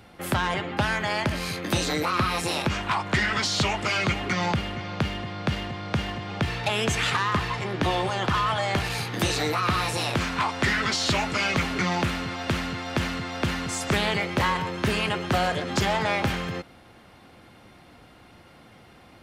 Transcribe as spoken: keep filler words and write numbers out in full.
Fire burning, visualize it. I'll give it something to do. Ace high and going all in, visualize it. I'll give it something to do. Spread it like peanut butter jelly.